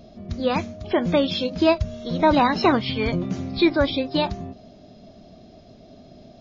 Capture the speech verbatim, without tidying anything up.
盐，准备时间一到两小时，制作时间